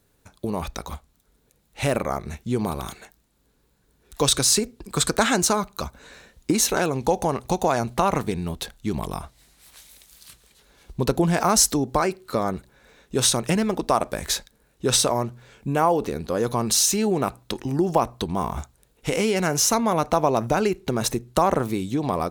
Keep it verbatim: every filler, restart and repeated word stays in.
unohtako Herran Jumalanne. Koska, sit, koska tähän saakka Israel on koko, koko ajan tarvinnut Jumalaa. Mutta kun he astuu paikkaan, jossa on enemmän kuin tarpeeksi, jossa on nautintoa, joka on siunattu, luvattu maa, he ei enää samalla tavalla välittömästi tarvii Jumalaa,